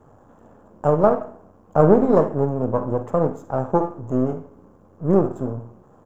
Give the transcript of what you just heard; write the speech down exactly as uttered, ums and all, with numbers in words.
I would like, I really like learning about electronics. I hope they will too.